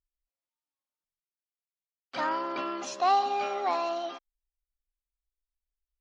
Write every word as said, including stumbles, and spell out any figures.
Don't stay away.